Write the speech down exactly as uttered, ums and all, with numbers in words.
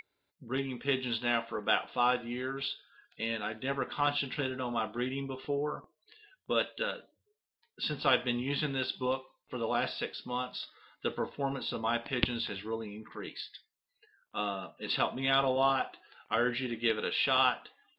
breeding pigeons now for about five years, and I'd never concentrated on my breeding before, but uh, since I've been using this book for the last six months, the performance of my pigeons has really increased. Uh, it's helped me out a lot. I urge you to give it a shot.